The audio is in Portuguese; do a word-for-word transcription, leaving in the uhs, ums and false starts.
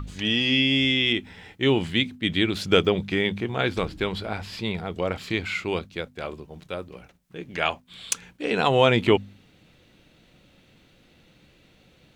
Vi, eu vi que pediram o Cidadão Quem, o que mais nós temos? Ah, sim, agora fechou aqui a tela do computador. Legal. Bem na hora em que eu